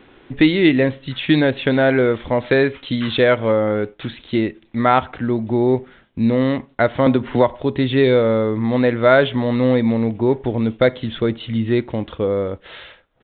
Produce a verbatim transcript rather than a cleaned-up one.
Le P I est l'Institut national français qui gère euh, tout ce qui est marque, logo, nom, afin de pouvoir protéger euh, mon élevage, mon nom et mon logo pour ne pas qu'ils soient utilisés contre, euh,